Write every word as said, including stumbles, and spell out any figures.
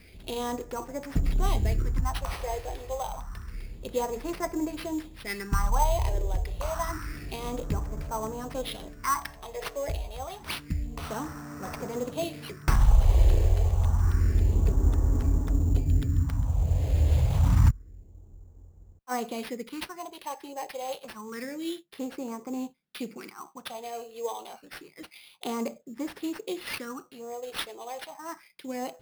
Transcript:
And don't forget to subscribe by clicking that subscribe button below. If you have any case recommendations, send them my way. I would love to hear them. And don't forget to follow me on social at underscore Annie Lee. So, let's get into the case. Alright guys, so the case we're going to be talking about today is literally Casey Anthony two point oh, which I know you all know who she is. And this case is so eerily similar to her to where